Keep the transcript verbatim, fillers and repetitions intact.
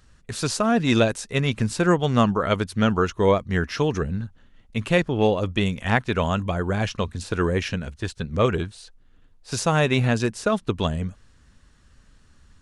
If society lets any considerable number of its members grow up mere children, incapable of being acted on by rational consideration of distant motives, society has itself to blame